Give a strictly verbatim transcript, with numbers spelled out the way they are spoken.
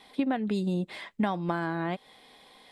ที่มันมีหน่อไม้